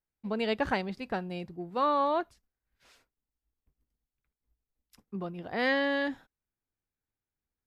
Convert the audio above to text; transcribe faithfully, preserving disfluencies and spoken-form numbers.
בוא נראה ככה אם יש לי כאן uh, תגובות. בוא נראה.